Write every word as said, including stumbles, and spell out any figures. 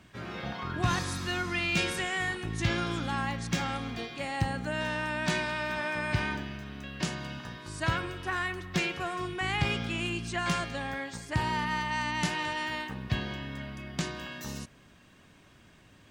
What's the reason two lives come together? Sometimes people make each other sad.